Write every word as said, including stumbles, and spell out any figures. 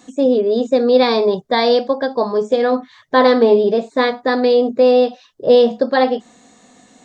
y dicen, mira, en esta época, ¿cómo hicieron para medir exactamente esto, para que